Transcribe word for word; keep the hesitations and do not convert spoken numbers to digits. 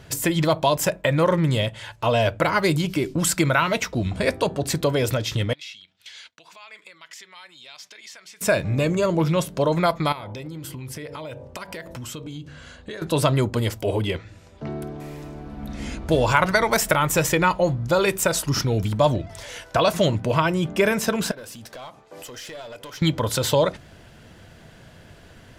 Sedí dva palce enormně, ale právě díky úzkým rámečkům je to pocitově značně menší. Pochválím i maximální jas, který jsem sice neměl možnost porovnat na denním slunci, ale tak, jak působí, je to za mě úplně v pohodě. Po hardwareové stránce se jedná o velice slušnou výbavu. Telefon pohání Kirin sedm set deset, což je letošní procesor,